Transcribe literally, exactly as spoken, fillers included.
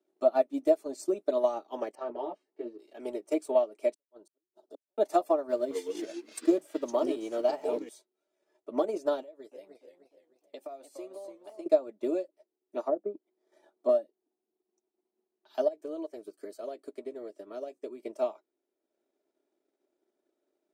But I'd be definitely sleeping a lot on my time off, because, I mean, it takes a while to catch up. It's tough on a relationship. It's good for the money, you know, that helps. But money's not everything. If I was single, I think I would do it in a heartbeat. But I like the little things with Chris. I like cooking dinner with him. I like that we can talk.